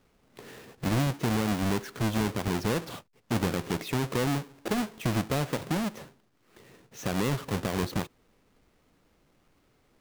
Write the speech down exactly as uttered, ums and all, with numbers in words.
Lui témoigne d'une exclusion par les autres et des réflexions comme « Quoi, tu joues pas à Fortnite ?» Sa mère compare le smartphone